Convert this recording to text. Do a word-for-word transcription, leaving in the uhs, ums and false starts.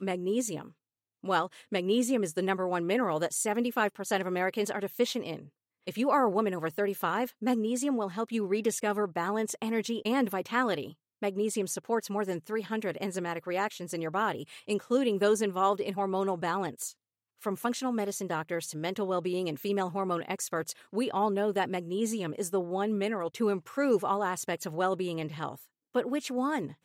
magnesium. Well, magnesium is the number one mineral that seventy-five percent of Americans are deficient in. If you are a woman over thirty-five, magnesium will help you rediscover balance, energy, and vitality. Magnesium supports more than three hundred enzymatic reactions in your body, including those involved in hormonal balance. From functional medicine doctors to mental well-being and female hormone experts, we all know that magnesium is the one mineral to improve all aspects of well-being and health. But which one?